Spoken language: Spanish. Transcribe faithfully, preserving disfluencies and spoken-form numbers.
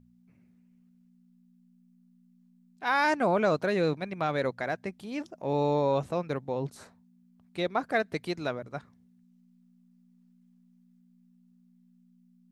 Ah, no, la otra yo me animaba a ver o Karate Kid o Thunderbolts. Que más Karate Kid, la verdad.